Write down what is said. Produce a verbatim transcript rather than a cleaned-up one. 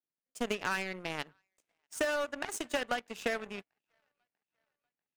to the Iron Man. So the message I'd like to share with you